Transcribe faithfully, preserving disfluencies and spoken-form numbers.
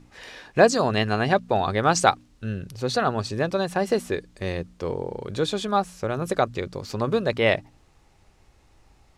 ラジオをねななひゃっぽん上げました。うん、そしたらもう自然とね再生数、えー、っと上昇します。それはなぜかっていうと、その分だけ